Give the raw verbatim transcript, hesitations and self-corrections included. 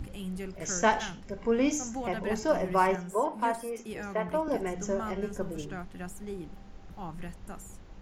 As such, the police have also advised both parties to settle the matter amicably.